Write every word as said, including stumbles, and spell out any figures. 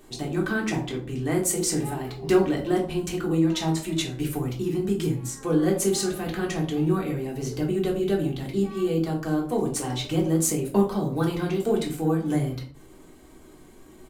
that your contractor be Lead Safe certified. Don't let lead paint take away your child's future before it even begins. For a Lead Safe certified contractor in your area, visit www.epa.gov forward slash get lead safe or call one eight hundred four two four lead.